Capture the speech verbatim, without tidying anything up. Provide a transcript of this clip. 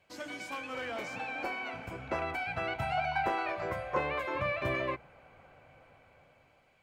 İnsanlara gelsin.